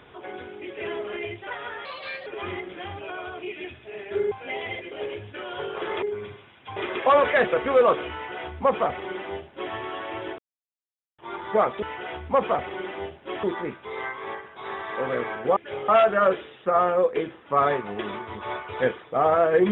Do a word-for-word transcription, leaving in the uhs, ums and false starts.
Ho l'orchestra, più veloce. Moffa. Qua, tu. Moffa. Tu, qui. Guarda, sao e fai. E fai.